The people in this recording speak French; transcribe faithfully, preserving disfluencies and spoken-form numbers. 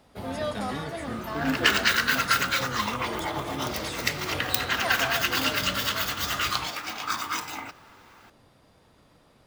Cette année inclut le polyvalent, acceptant de nombreuses organisations.